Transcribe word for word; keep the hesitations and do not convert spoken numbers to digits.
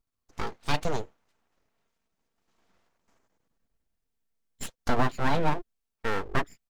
है कि नहीं? तो बस वही है, हाँ बस